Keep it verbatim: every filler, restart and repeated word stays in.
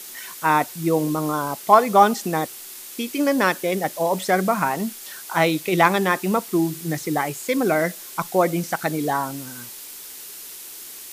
At yung mga polygons na titingnan natin at oobserbahan ay kailangan natin ma-prove na sila ay similar according sa kanilang uh,